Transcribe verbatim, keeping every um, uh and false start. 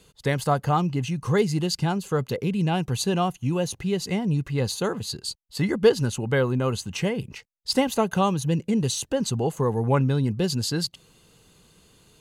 Stamps dot com gives you crazy discounts for up to eighty-nine percent off U S P S and U P S services, so your business will barely notice the change. Stamps dot com has been indispensable for over one million businesses.